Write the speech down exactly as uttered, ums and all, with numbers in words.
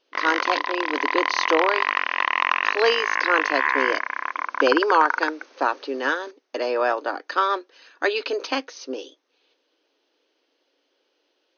contact me with a good story, please contact me at Betty Markham five two nine at A O L dot com, or you can text me